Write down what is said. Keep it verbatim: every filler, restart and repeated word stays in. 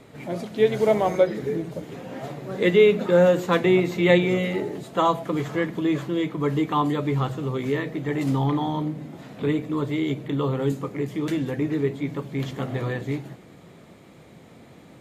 ਕੀ ਜੀ ਪੂਰਾ ਮਾਮਲਾ ਜੀ? ਇਹ ਜੀ ਸਾਡੀ ਸੀ ਆਈ ਏ ਸਟਾਫ ਕਮਿਸ਼ਨਰੇਟ ਪੁਲਿਸ ਨੂੰ ਇੱਕ ਵੱਡੀ ਕਾਮਯਾਬੀ ਹਾਸਲ ਹੋਈ ਹੈ ਕਿ ਜਿਹੜੀ ਨੌ ਨੌ ਤਰੀਕ ਨੂੰ ਅਸੀਂ ਇੱਕ ਕਿਲੋ ਹੈਰੋਇਨ ਪਕੜੀ ਸੀ, ਉਹਦੀ ਲੜੀ ਦੇ ਵਿੱਚ ਹੀ ਤਫਤੀਸ਼ ਕਰਦੇ ਹੋਏ ਅਸੀਂ